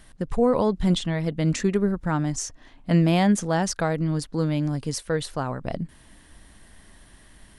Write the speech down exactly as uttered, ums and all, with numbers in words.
The poor old pensioner had been true to her promise, and man's last garden was blooming like his first flower bed.